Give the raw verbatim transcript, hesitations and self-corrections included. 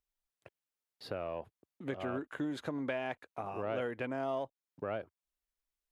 So Victor uh, Cruz coming back, uh, right. Larry Donnell. Right.